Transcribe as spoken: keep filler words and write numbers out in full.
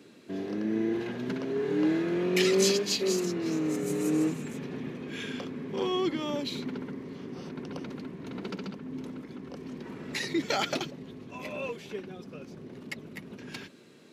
Oh gosh. Oh shit, that was close.